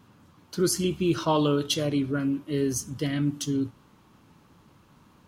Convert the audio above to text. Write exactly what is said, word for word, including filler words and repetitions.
Through Sleepy Hollow, Cherry Run is dammed to